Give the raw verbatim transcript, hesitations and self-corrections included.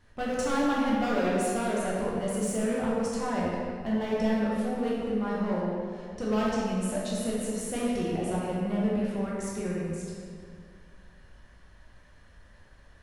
By the time I had burrowed as far as I thought necessary, I was tired, and lay down at full length in my hole, delighting in such a sense of safety as I had never before experienced.